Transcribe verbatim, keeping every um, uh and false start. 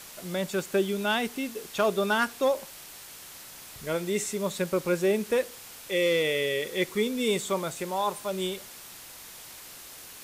Manchester United. Ciao Donato, grandissimo, sempre presente. E, e quindi insomma siamo orfani